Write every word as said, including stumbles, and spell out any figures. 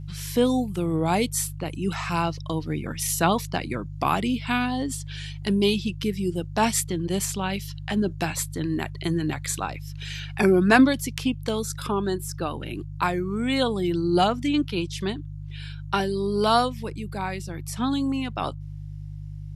fulfill the rights that you have over yourself, that your body has, and may He give you the best in this life and the best in that in the next life. And remember to keep those comments going. I really love the engagement. I love what you guys are telling me about